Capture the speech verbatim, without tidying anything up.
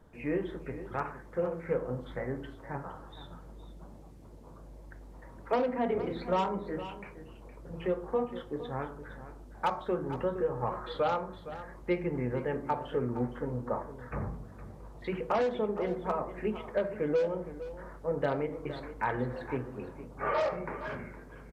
religiöse Betrachtung für uns selbst heraus. Frömmigkeit im Islam ist, sehr kurz gesagt, absoluter Gehorsam gegenüber dem absoluten Gott. Sich äußern in ein paar Pflichterfüllungen und damit ist alles gegeben.